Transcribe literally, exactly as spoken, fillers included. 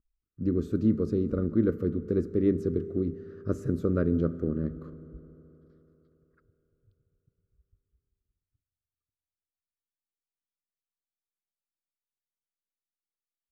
di questo tipo, sei tranquillo e fai tutte le esperienze per cui ha senso andare in Giappone, ecco.